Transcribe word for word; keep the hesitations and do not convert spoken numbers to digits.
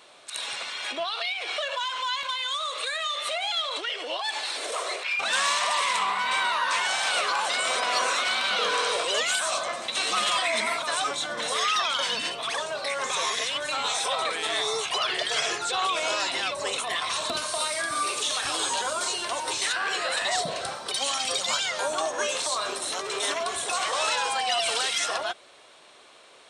Mommy? But why, why am I all girl too? Wait, what? Now, please now. Fire me. Oh, refunds. I was like out the Lexa.